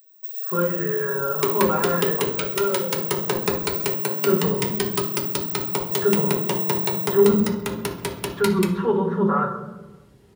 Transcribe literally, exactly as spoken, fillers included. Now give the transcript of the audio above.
所以后来把这这种这种纠，就是错综复杂。